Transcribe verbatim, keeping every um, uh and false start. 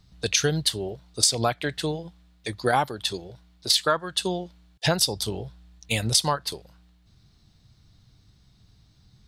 the Trim tool, the Selector tool, the Grabber tool, the Scrubber tool, Pencil tool, and the Smart tool.